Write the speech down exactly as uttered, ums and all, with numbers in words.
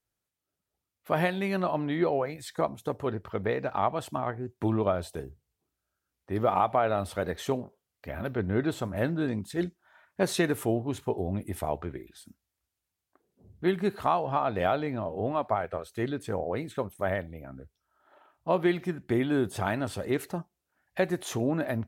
Forhandlingerne om nye overenskomster på det private arbejdsmarked buldrede afsted. Det vil Arbejderens redaktion gerne benytte som anledning til at sætte fokus på unge i fagbevægelsen. Hvilke krav har lærlinge og ungarbejdere stillet til overenskomstforhandlingerne, og hvilket billede tegner sig efter, at det toneangivende